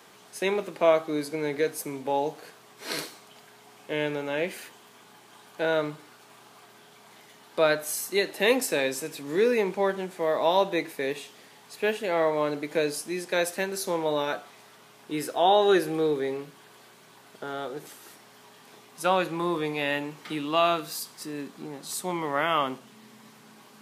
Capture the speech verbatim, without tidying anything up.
Same with the Pacu, he's going to get some bulk. And the knife. Um, but, yeah, tank size. It's really important for all big fish, especially Arowana, because these guys tend to swim a lot. He's always moving. Uh, he's always moving, and he loves to, you know, swim around.